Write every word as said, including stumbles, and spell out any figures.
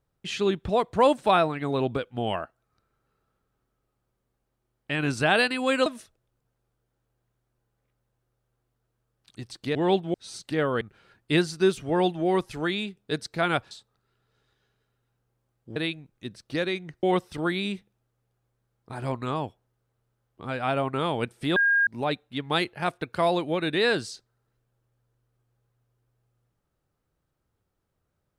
racially po- profiling a little bit more. And is that any way to live? It's getting World War scary. Is this World War Three? It's kind of getting. It's getting War Three. I don't know. I I don't know. It feels like you might have to call it what it is.